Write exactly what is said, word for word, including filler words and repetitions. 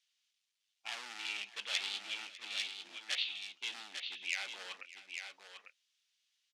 awn ni gyda hi mewn ffordd belltyn sydd i agor, sydd i agor.